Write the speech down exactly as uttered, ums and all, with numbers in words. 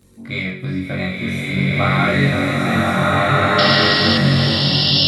que pues diferentes bares.